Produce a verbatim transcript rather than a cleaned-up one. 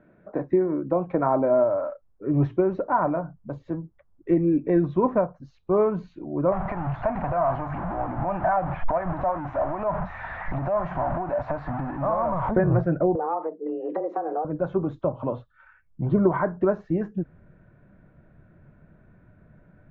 تأثير دانكن على السبيرز أعلى، بس الظروف بتاعت السبيرز ودانكن مختلفة تماما عن ظروف ليبرون. ليبرون قاعد في القائم بتاعه اللي في أوله الإدارة مش موجودة أساسا. اه فين مثلا أول عابد من تاني سنة العابد ده سوبر ستار خلاص، نجيب له حد بس يسند